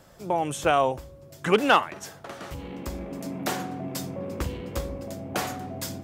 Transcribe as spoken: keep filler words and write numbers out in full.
Bombshell, good night.